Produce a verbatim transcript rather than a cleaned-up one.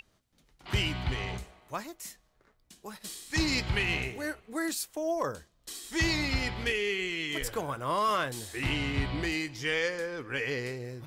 Feed me. What? What? Feed me. Where? Where's four? Feed me. What's going on? Feed me, Jared.